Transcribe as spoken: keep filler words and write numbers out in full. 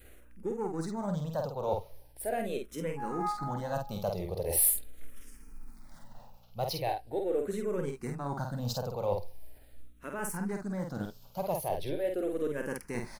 ごごごじ頃に見たところ、さらに地面が大きく盛り上がっていたということです。町がごごろくじ頃に現場を確認したところ、幅さんびゃくメートル、高さじゅうメートルほどにわたって